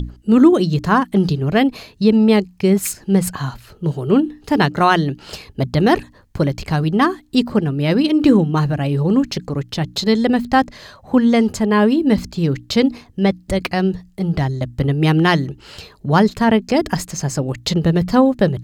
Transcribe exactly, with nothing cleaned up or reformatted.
ሙሉ እይታ እንዲኖረን የሚያግዝ መጽሐፍ መሆኑን ተናግረዋል። መደመር ፖለቲካዊና ኢኮኖሚያዊ እንዲሁም ማህበራዊ የሆኑ ችግሮቻችንን ለመፍታት ሁለንተናዊ መፍትሄዎችን መጠቀም እንዳለብንም ያምናል። ዋልታ ረገጥ አስተሳሰቦችን በመተው